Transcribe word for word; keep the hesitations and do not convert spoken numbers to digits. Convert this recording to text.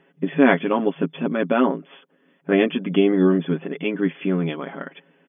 In fact, it almost upset my balance, and I entered the gaming rooms with an angry feeling in my heart.